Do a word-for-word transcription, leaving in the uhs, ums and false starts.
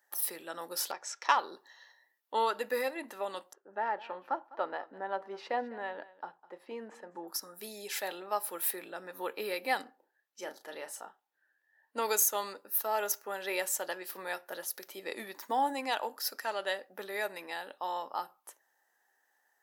fylla något slags kall. Och det behöver inte vara något världsomfattande, men att vi känner att det finns en bok som vi själva får fylla med vår egen hjälteresa. Något som för oss på en resa där vi får möta respektive utmaningar och så kallade belöningar av att